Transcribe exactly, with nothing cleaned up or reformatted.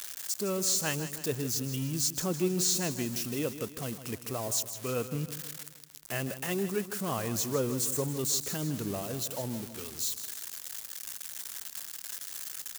Stir sank to his knees, tugging savagely at the tightly clasped burden, and angry cries rose from the scandalized onlookers.